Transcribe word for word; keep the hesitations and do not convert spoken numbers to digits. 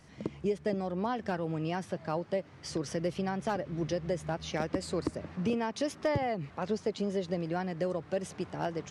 Este normal ca România să caute surse de finanțare, buget de stat și alte surse. Din aceste patru sute cincizeci de milioane de euro per spital, deci